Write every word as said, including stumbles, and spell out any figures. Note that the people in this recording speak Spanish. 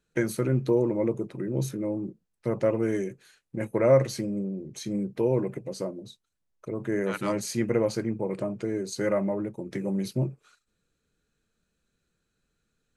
pensar en todo lo malo que tuvimos, sino tratar de mejorar sin, sin todo lo que pasamos. Creo que al final Claro. siempre va a ser importante ser amable contigo mismo